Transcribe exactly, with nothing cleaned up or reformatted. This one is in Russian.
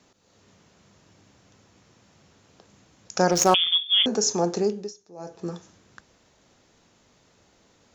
тарзан легенда смотреть бесплатно